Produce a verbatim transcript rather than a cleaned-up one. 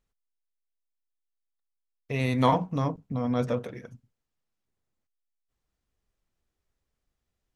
Eh, no, no, no, no es de autoridad.